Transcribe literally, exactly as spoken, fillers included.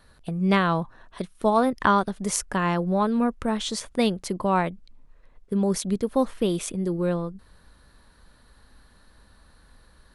and now had fallen out of the sky one more precious thing to guard, the most beautiful face in the world.